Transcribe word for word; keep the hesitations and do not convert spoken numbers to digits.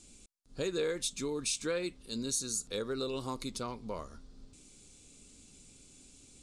Hey there, it's George Strait, and this is Every Little Honky Tonk Bar.